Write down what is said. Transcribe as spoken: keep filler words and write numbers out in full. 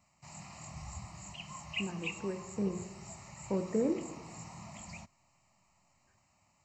Vale, pues es hotel